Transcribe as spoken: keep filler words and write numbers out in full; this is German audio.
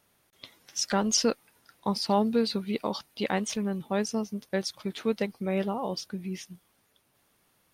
Das ganze Ensemble sowie auch die einzelnen Häuser sind als Kulturdenkmäler ausgewiesen.